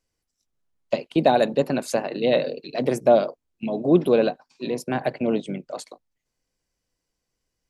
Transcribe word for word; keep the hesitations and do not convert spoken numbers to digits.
تاكيد على الداتا نفسها اللي هي الادرس ده موجود ولا لا، اللي اسمها اكنولجمنت اصلا.